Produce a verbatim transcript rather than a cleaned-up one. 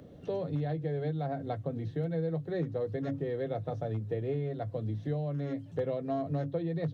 Y hay que ver la, las condiciones de los créditos, tienes que ver las tasas de interés, las condiciones, pero no, no estoy en eso.